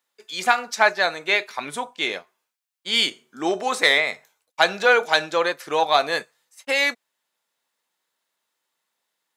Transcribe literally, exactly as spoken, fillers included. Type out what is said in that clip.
이상 차지하는 게 감속기예요. 이 로봇의 관절 관절에 들어가는 세